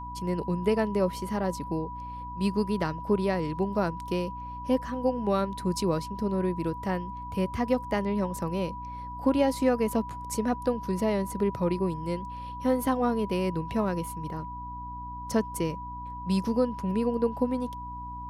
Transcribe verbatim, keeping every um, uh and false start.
씨는 온데간데 없이 사라지고 미국이 남코리아, 일본과 함께 핵 항공모함 조지 워싱턴호를 비롯한 대타격단을 형성해 코리아 수역에서 북침 합동 군사연습을 벌이고 있는 현 상황에 대해 논평하겠습니다. 첫째, 미국은 북미 공동 커뮤니케이션